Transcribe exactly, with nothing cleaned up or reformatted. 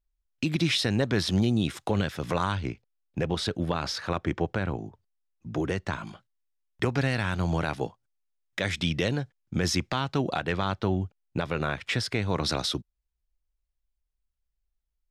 I když se nebe změní v konev vláhy, nebo se u vás chlapi poperou, bude tam. Dobré ráno, Moravo. Každý den mezi pátou a devátou na vlnách Českého rozhlasu.